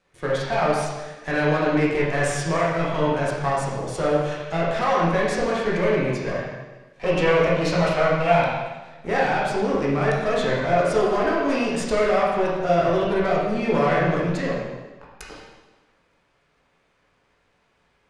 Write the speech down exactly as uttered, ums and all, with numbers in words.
first house, and I want to make it as smart a home as possible. So, uh, Colin, thanks so much for joining me today. Hey, Joe, thank you so much for having me on. Yeah, absolutely, my pleasure. Uh, so why don't we start off with uh, a little bit about who you are and what you do.